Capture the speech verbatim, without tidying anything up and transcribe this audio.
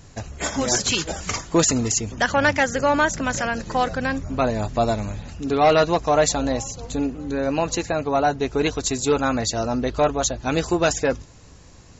کورس چی؟ کورس انگلیسی. در خانه که از دیگه هم هست که مثلا کار کنن؟ بله یا پدرم دیگه اولاد و کارایشان نیست، چون ما چیت کنم که ولد بیکاری خود چیز جور نمیشه، آدم بیکار باشه. همین خوب است که